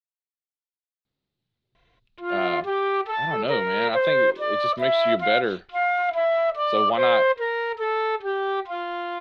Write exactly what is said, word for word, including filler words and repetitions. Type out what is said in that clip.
Uh, I don't know, man. I think it, it just makes you better. So why not